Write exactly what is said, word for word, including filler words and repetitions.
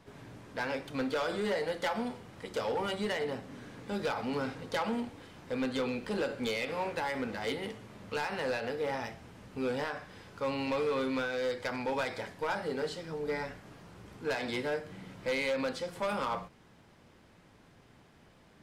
đằng mình cho ở dưới đây nó trống, cái chỗ nó dưới đây nè nó rộng mà nó trống, thì mình dùng cái lực nhẹ cái ngón tay mình đẩy lá này là nó ra rồi người ha. Còn mọi người mà cầm bộ bài chặt quá thì nó sẽ không ra, là vậy thôi. Thì mình sẽ phối hợp